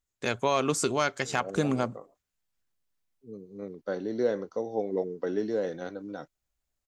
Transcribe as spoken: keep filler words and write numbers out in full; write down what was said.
แต่ก็รู้สึกว่ากระชับขึ้นครับ อืมอืมไปเรื่อยๆมันก็คงลงไปเรื่อยๆนะน้ำหนัก